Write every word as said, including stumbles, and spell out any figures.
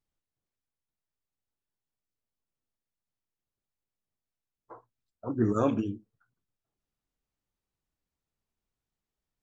Lambe, lambe.